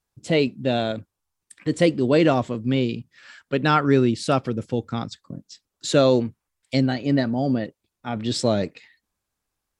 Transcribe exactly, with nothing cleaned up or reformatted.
take the to take the weight off of me, but not really suffer the full consequence. So in that in that moment, I'm just like,